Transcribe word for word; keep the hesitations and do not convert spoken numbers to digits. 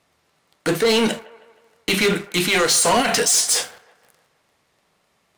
But then, if you're, if you're a scientist,